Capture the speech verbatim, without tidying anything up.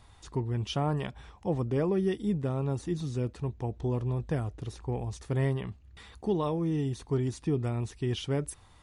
vjenčanja. Ovo delo je i danas izuzetno popularno teatarsko ostvarenje. Kulau je iskoristio danske i švedske